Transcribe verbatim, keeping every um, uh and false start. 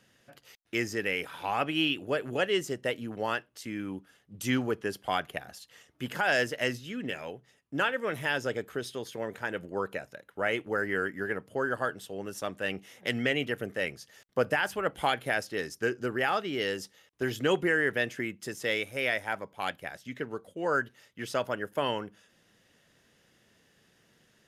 Is it a hobby? What What is it that you want to do with this podcast? Because as you know, not everyone has like a Crystal Storm kind of work ethic, right? Where you're you're going to pour your heart and soul into something and many different things. But that's what a podcast is. The the reality is there's no barrier of entry to say, hey, I have a podcast. You can record yourself on your phone.